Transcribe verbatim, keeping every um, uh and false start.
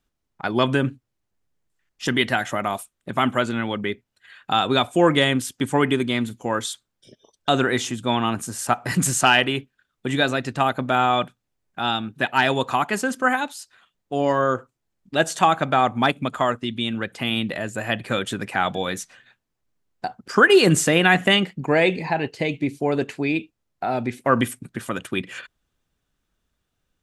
I love them. Should be a tax write-off. If I'm president, it would be. Uh, we got four games. Before we do the games, of course, other issues going on in society. Would you guys like to talk about um, the Iowa caucuses, perhaps? Or let's talk about Mike McCarthy being retained as the head coach of the Cowboys. Uh, pretty insane, I think. Greg had a take before the tweet, uh, before, or before, before the tweet.